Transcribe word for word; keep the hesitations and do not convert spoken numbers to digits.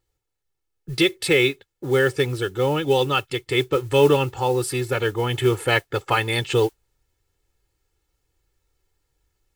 dictate where things are going. Well, not dictate, but vote on policies that are going to affect the financial